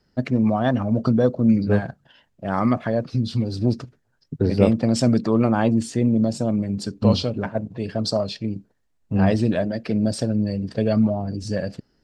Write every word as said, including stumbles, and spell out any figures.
أماكن معينة، هو ممكن بقى يكون بالظبط. آه، عمل حاجات مش مظبوطة. لكن أنت بالظبط. مثلا بتقول له أنا عايز السن مثلا من مم. ستاشر لحد خمسة وعشرين، مم. عايز الأماكن مثلا التجمع، الزقازيق،